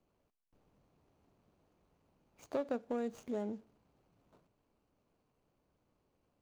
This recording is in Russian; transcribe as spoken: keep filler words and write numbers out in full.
что такое член